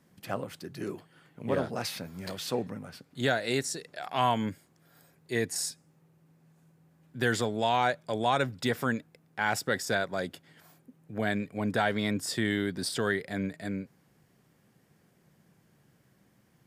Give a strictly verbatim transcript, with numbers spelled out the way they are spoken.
tell us to do. And what yeah. a lesson, you know, sobering lesson. Yeah, it's um, it's there's a lot a lot of different aspects that like when when diving into the story and and